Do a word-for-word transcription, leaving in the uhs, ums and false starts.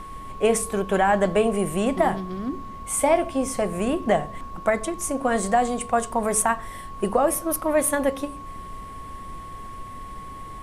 estruturada, bem vivida? Uhum. Sério que isso é vida? A partir de cinco anos de idade a gente pode conversar igual estamos conversando aqui.